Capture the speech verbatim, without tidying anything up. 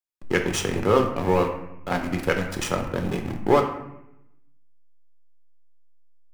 kérdéseiről, ahol Dani differenciális vendégünk volt.